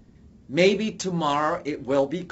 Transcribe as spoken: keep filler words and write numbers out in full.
Maybe tomorrow it will be